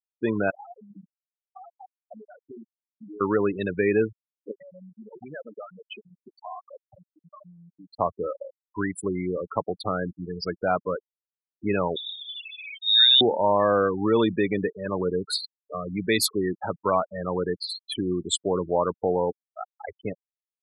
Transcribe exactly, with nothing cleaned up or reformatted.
thing that we're really innovative. And, you know, we haven't gotten a chance to talk. We talked uh, briefly a couple times and things like that, but, you know, people are really big into analytics. Uh, you basically have brought analytics to the sport of water polo. I can't